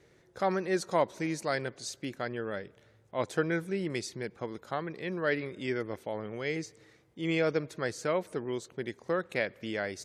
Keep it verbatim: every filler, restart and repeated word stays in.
Comment is called. Please line up to speak on your right. Alternatively, you may submit public comment in writing in either of the following ways. Email them to myself, the Rules Committee Clerk, at V I